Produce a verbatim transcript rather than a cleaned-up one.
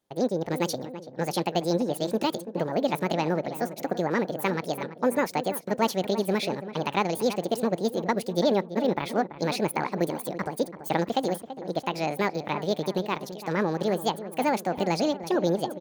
Деньги не по назначению. Но зачем тогда деньги, если их не тратить? Думал Игорь, рассматривая новый пылесос, что купила мама перед самым отъездом. Он знал, что отец выплачивает кредит за машину. Они так радовались ей, что теперь смогут ездить к бабушке в деревню, но время прошло, и машина стала обыденностью. Оплатить все равно приходилось. Игорь также знал и про две кредитные карточки, что мама умудрилась взять. Сказала, что предложили, почему бы и не взять.